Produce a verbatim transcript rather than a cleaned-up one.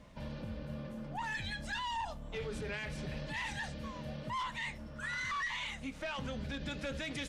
What did you do? It was an accident. Jesus fucking Christ! He fell. The, the, the, the thing just